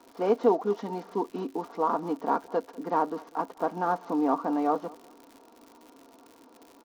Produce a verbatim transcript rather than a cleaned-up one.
Sljedeće uključeni su i u slavni traktat Gradus ad Parnassum Johana Jozefa